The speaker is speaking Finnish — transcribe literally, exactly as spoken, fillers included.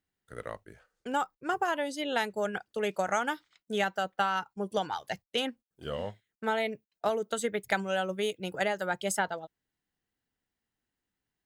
terapia? No mä päädyin silleen, kun tuli korona ja tota, mut lomautettiin. Joo. Mä olin ollut tosi pitkään, mulla oli ollut vi- niinku edeltävä kesä tavallaan